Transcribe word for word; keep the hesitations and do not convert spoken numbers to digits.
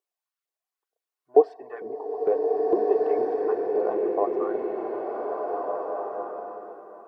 Muss in der Mikrowelle unbedingt ein Grill eingebaut sein?